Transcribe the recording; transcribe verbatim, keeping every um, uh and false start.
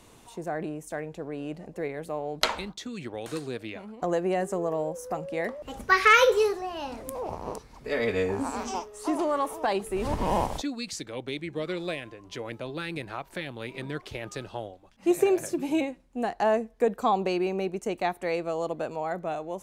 She's already starting to read at three years old. And two-year-old Olivia. Mm-hmm. Olivia is a little spunkier. It's behind you, Liv. There it is. She's a little spicy. Two weeks ago, baby brother Landon joined the Langenhop family in their Canton home. He seems to be a good, calm baby. Maybe take after Ava a little bit more, but we'll